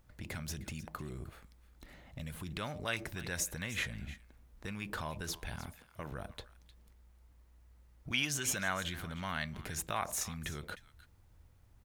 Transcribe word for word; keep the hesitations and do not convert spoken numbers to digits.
becomes a deep groove. And if we don't like the destination, then we call this path a rut. We use this analogy for the mind because thoughts seem to occur